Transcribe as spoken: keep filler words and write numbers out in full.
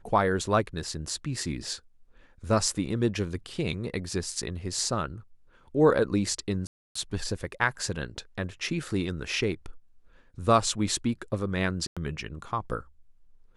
acquires likeness in species. Thus the image of the king exists in his son, or at least in specific accident, and chiefly in the shape. Thus we speak of a man's image in copper.